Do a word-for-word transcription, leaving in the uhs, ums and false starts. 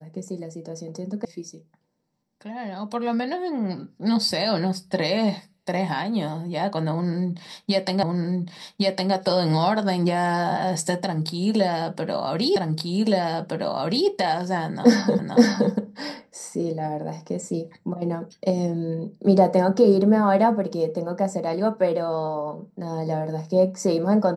Es que sí, la situación siento que es difícil. Claro, o por lo menos en, no sé, unos tres, tres años, ya cuando un, ya tenga un, ya tenga todo en orden, ya esté tranquila, pero ahorita, o sea, no, no. Sí, la verdad es que sí. Bueno, em, mira, tengo que irme ahora porque tengo que hacer algo, pero nada, la verdad es que seguimos en contacto.